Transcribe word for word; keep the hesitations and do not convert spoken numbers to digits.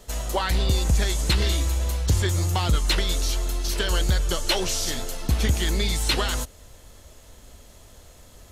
Why he ain't take me? Sitting by the beach, staring at the ocean, kicking these raps.